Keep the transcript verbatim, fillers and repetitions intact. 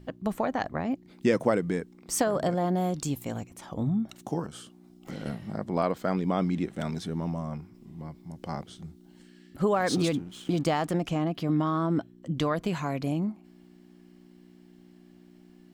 before that, right? Yeah, quite a bit. So, Atlanta, do you feel like it's home? Of course. Yeah, I have a lot of family. My immediate family's here. My mom, my, my pops, and who are your your dad's a mechanic. Your mom, Dorothy Harding.